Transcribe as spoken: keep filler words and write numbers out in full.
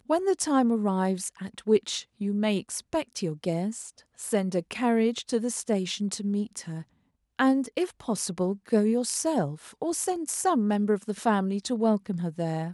When the time arrives at which you may expect your guest, send a carriage to the station to meet her, and if possible go yourself or send some member of the family to welcome her there.